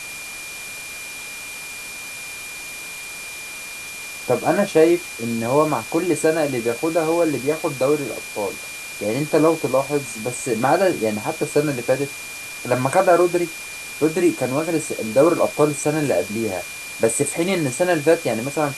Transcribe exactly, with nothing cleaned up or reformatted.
طب انا شايف ان هو مع كل سنة اللي بياخدها هو اللي بياخد دوري الابطال. يعني انت لو تلاحظ بس ما عدا يعني حتى السنة اللي فاتت لما خدها رودري. رودري كان واخد الس- دوري الابطال السنة اللي قبليها. بس في حين ان السنة اللي فاتت يعني مثلا